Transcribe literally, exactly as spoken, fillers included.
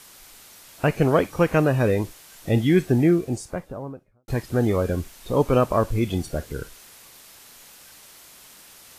I can right-click on the heading and use the new Inspect Element context menu item to open up our Page Inspector.